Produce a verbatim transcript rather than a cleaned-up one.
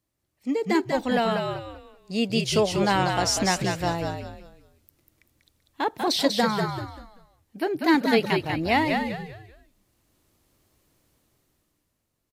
V'neda pour l'or, yidi tchourna rasna rivaï. Approche d'un, v'm tindre campagnaï.